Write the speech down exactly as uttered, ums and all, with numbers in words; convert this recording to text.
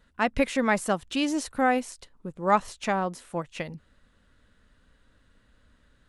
I picture myself Jesus Christ with Rothschild's fortune.